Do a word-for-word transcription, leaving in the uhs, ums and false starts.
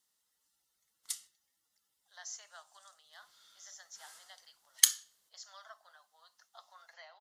La seva economia és essencialment agrícola. És molt reconegut el conreu